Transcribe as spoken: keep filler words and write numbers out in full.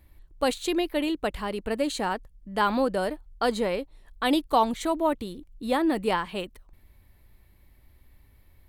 पश्चिमेकडील पठारी प्रदेशात दामोदर, अजय आणि कॉङ्गशॉबॉटी या नद्या आहेत.